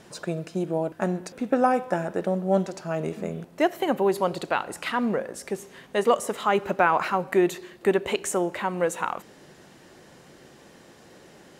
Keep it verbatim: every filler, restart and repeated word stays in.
screen keyboard, and people like that. They don't want a tiny thing. The other thing I've always wondered about is cameras, because there's lots of hype about how good, good a Pixel cameras have.